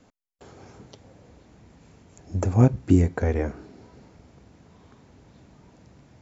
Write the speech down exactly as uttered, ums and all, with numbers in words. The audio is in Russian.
два пекаря